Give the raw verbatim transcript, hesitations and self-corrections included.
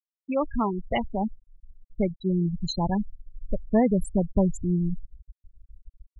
"Your kind's better," said June with a shudder, but Fergus said boastingly,